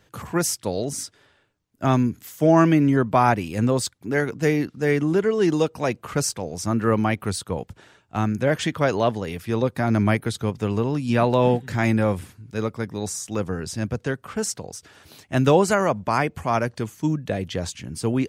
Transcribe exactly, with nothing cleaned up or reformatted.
crystals um, form in your body, and those they they literally look like crystals under a microscope. Um, they're actually quite lovely. If you look on a microscope, they're little yellow kind of, they look like little slivers, and, but they're crystals. And those are a byproduct of food digestion. So we